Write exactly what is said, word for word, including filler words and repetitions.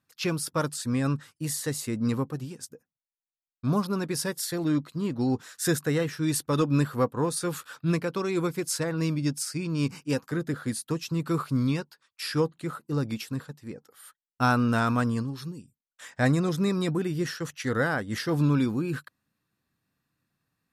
чем спортсмен из соседнего подъезда. Можно написать целую книгу, состоящую из подобных вопросов, на которые в официальной медицине и открытых источниках нет четких и логичных ответов. А нам они нужны. Они нужны мне были еще вчера, еще в нулевых,